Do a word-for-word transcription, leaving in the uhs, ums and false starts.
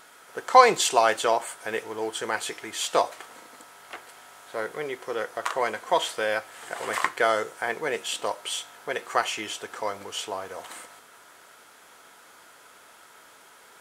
The coin slides off and it will automatically stop. So when you put a, a coin across there, that will make it go, and when it stops, when it crashes, the coin will slide off.